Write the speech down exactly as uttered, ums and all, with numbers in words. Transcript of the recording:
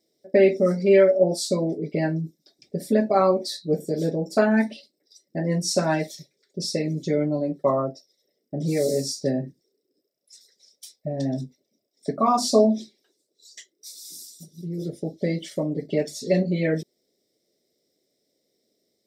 paper. Here also again the flip out with the little tag, and inside the same journaling card. And here is the uh, the castle. Beautiful page from the kit in here.